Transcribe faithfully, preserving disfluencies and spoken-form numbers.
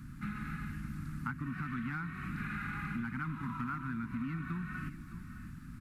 Ha cruzado ya la gran portalada del nacimiento